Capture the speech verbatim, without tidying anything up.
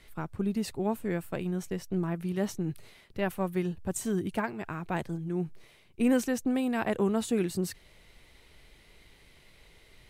fra politisk ordfører for Enhedslisten, Mai Villadsen. Derfor vil partiet i gang med arbejdet nu. Enhedslisten mener, at undersøgelsen